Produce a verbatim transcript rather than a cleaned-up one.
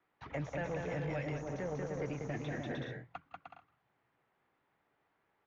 and settled in what is still the city center.